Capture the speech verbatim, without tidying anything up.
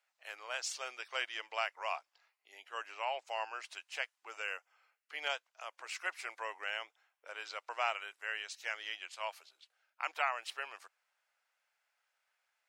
and less Slendycladium black rot. He encourages all farmers to check with their peanut uh, prescription program that is uh, provided at various county agents' offices. I'm Tyron Spearman for